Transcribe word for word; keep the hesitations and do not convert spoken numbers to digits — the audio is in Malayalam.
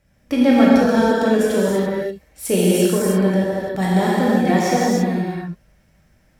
ഇതിൻ്റെ മധ്യഭാഗത്തുള്ള സ്റ്റോറിൽ സെയിൽസ് കുറയുന്നത് വല്ലാത്ത നിരാശ തന്നെയാണ്.